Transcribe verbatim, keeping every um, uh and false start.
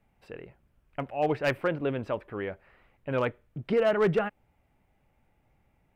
city. I've always I have friends that live in South Korea, and they're like, get out of Regina.